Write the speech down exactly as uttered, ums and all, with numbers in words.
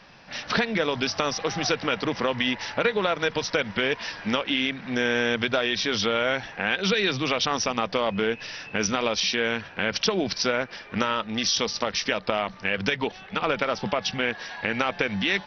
W Hengelo dystans osiemset metrów robi regularne postępy, no i e, wydaje się, że, e, że jest duża szansa na to, aby znalazł się w czołówce na Mistrzostwach Świata w Daegu. No ale teraz popatrzmy na ten bieg.